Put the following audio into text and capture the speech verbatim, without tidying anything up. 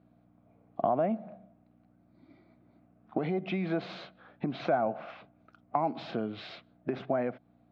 Are they? Well, here Jesus himself answers this way of